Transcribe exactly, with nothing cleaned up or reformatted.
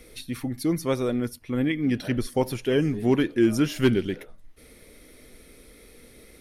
die Funktionsweise eines Planetengetriebes vorzustellen, wurde Ilse schwindelig.